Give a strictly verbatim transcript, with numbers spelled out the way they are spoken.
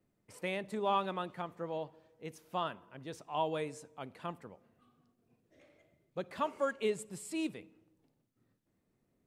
Stand too long, I'm uncomfortable. It's fun. I'm just always uncomfortable. But comfort is deceiving.